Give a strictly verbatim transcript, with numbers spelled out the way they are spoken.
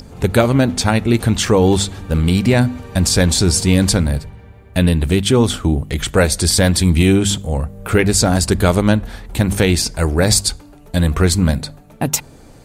The government tightly controls the media and censors the internet, and individuals who express dissenting views or criticize the government can face arrest and imprisonment.